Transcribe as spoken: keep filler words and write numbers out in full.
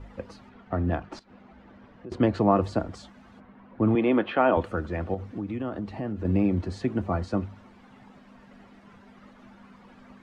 are nets. This makes a lot of sense. When we name a child, for example, we do not intend the name to signify some